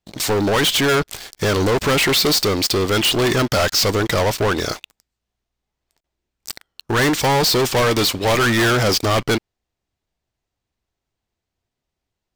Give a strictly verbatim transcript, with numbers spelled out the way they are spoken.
for moisture and low-pressure systems to eventually impact Southern California. Rainfall so far this water year has not been